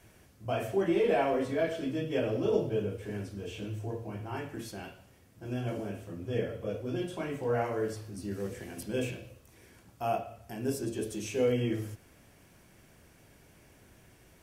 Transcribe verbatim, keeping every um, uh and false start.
By forty-eight hours, you actually did get a little bit of transmission, four point nine percent, and then it went from there. But within twenty-four hours, zero transmission. Uh, and this is just to show you